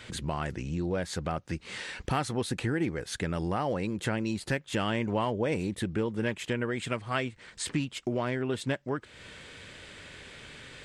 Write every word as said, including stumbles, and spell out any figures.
by the U S about the possible security risk in allowing Chinese tech giant Huawei to build the next generation of high-speed wireless network.